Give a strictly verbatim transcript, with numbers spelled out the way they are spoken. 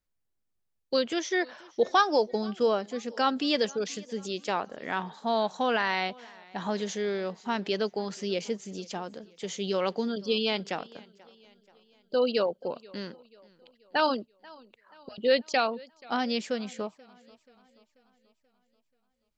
我就是我换过工作，就是刚毕业的时候是自己找的，然后后来，然后就是换别的公司也是自己找的，就是有了工作经验找的，都有过。嗯，但我我觉得找啊，你说你说。